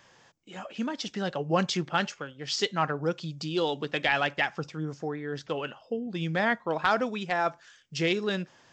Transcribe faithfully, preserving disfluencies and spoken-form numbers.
you know, he might just be like a one two punch where you're sitting on a rookie deal with a guy like that for three or four years going, holy mackerel, how do we have Jalen